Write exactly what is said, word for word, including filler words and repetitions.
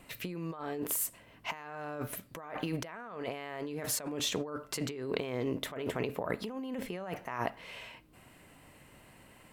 few months have brought you down and you have so much work to do in twenty twenty-four. You don't need to feel like that.